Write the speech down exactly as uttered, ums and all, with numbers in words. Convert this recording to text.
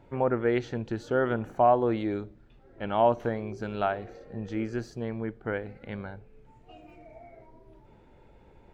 motivation to serve and follow you in all things in life. In Jesus' name we pray. Amen.